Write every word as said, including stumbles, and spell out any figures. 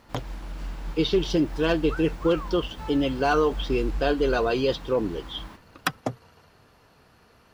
Es el central de tres puertos en el lado occidental de la bahía Stromness.